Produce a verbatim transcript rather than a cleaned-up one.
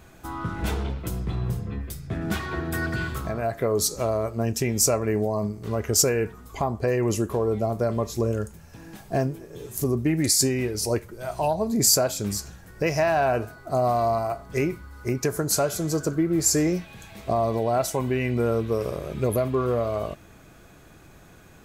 And echoes uh, nineteen seventy-one. Like I say, Pompeii was recorded not that much later. And for the B B C, is like all of these sessions, they had uh, eight eight different sessions at the B B C. Uh, the last one being the, the November uh,